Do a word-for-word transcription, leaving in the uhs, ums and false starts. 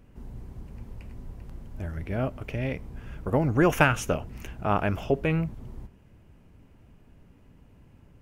There we go. Okay. We're going real fast, though. Uh, I'm hoping...